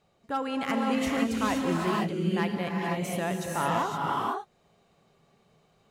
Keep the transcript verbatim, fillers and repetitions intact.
Go in and literally type lead magnet in a search bar.